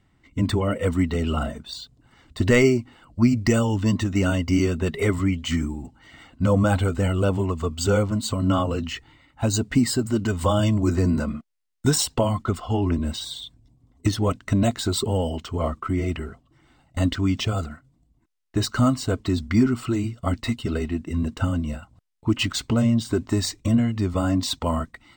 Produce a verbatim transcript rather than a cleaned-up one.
into our everyday lives. Today, we delve into the idea that every Jew, no matter their level of observance or knowledge, has a piece of the divine within them. This spark of holiness is what connects us all to our Creator and to each other. This concept is beautifully articulated in the Tanya, which explains that this inner divine spark